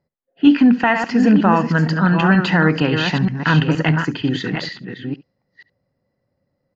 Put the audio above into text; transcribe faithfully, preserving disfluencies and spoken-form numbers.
He confessed his involvement under interrogation and was executed.